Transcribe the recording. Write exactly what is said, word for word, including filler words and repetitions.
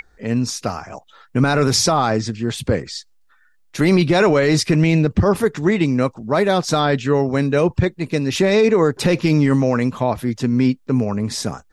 in style, no matter the size of your space. Dreamy getaways can mean the perfect reading nook right outside your window, picnic in the shade, or taking your morning coffee to meet the morning sun.